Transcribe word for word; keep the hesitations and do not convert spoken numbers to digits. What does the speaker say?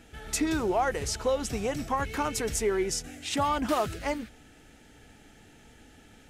Two artists closed the in-park concert series, Sean Hook and